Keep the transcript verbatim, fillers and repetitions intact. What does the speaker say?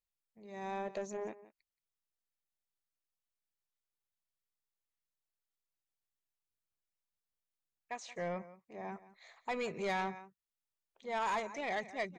Yeah, it doesn't. That's true. Yeah. I mean, yeah. Yeah, I think I think